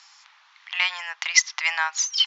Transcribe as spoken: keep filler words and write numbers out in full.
Ленина, триста двенадцать.